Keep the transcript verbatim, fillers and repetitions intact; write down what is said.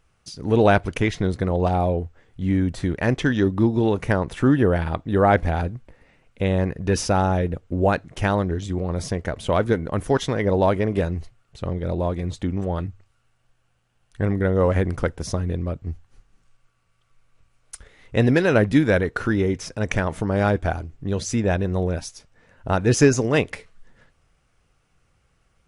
little application is going to allow you to enter your Google account through your app, your iPad, and decide what calendars you want to sync up. So I've got, unfortunately, I got to log in again. So I'm going to log in student one, and I'm going to go ahead and click the sign in button. And the minute I do that, it creates an account for my iPad. You'll see that in the list. Uh, this is a link.